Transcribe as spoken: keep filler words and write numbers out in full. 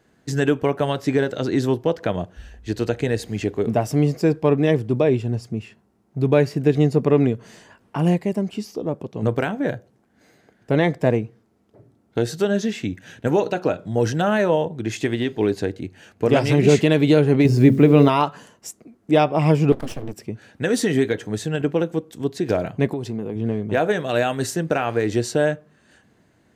s nedopalkama cigaret a i s odpadkama, že to taky nesmíš. Jako... Dá se mi říct, že je podobně jak v Dubaji, že nesmíš. V Dubaji si drž něco podobného. Ale jaká je tam čistota potom? No právě. To nějak tady. To se to neřeší. Nebo takhle, možná jo, když tě vidí policajti. Podle Já mě, jsem když... tě neviděl, že bys vyplivil na... Já hážu do kačka vždycky. Nemyslím žvejkačku, myslím nedopalek od, od cigára. Nekouříme, takže nevím. Já vím, ale já myslím právě, že se